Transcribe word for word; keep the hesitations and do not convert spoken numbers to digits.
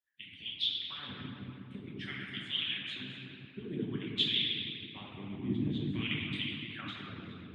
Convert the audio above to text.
and can't supply them. Can we try to refinance it? Building a winning team, offering a business and finding a team of customers.